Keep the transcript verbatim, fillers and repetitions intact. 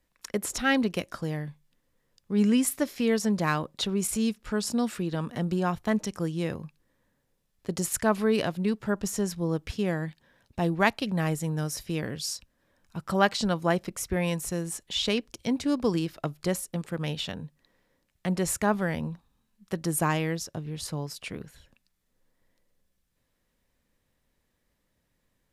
It's time to get clear. Release the fears and doubt to receive personal freedom and be authentically you. The discovery of new purposes will appear by recognizing those fears, a collection of life experiences shaped into a belief of disinformation, and discovering the desires of your soul's truth.